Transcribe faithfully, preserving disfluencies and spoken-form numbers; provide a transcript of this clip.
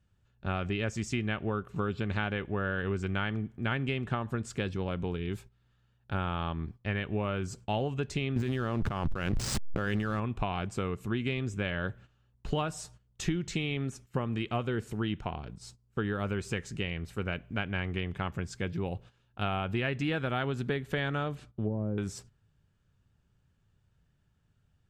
Uh, the S E C Network version had it where it was a nine nine game conference schedule, I believe. Um, and it was all of the teams in your own conference or in your own pod. So three games there, plus two teams from the other three pods for your other six games for that, that nine game conference schedule. Uh, the idea that I was a big fan of was